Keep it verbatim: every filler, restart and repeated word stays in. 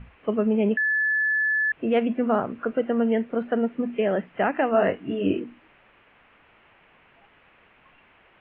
чтобы меня не... И я, видимо, в какой-то момент просто насмотрелась всякого, и